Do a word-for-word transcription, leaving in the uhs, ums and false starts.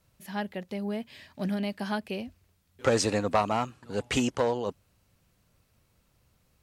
इजहार करते हुए उन्होंने कहा कि President Obama, the people of